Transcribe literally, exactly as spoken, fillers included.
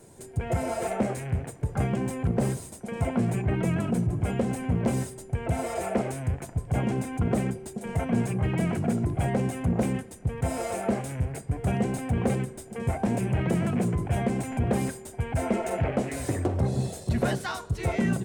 Tu veux sortir,